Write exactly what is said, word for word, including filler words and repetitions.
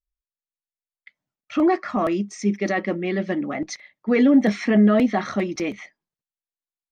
Rhwng y coed sydd gydag ymyl y fynwent, gwelwn ddyffrynnoedd a choedydd.